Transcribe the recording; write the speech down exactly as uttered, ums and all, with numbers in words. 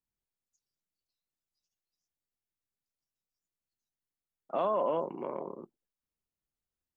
اه اه ما